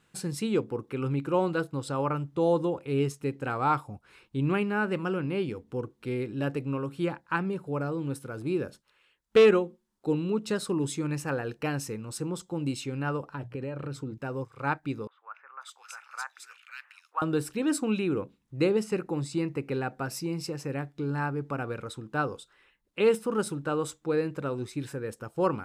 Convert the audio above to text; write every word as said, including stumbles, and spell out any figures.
sencillo porque los microondas nos ahorran todo este trabajo y no hay nada de malo en ello porque la tecnología ha mejorado nuestras vidas, pero con muchas soluciones al alcance nos hemos condicionado a querer resultados rápidos o hacer las cosas rápido. Cuando escribes un libro, debes ser consciente que la paciencia será clave para ver resultados. Estos resultados pueden traducirse de esta forma.